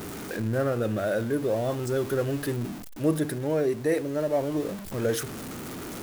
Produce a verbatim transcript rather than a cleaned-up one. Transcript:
ان انا لما اقلده او اعمل زيه كده ممكن مدرك ان هو يتضايق من اللي انا بعمله ده ولا يشوف